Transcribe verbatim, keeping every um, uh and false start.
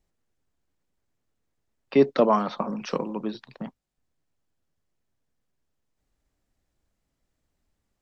اكيد طبعا يا صاحبي، ان شاء الله باذن الله.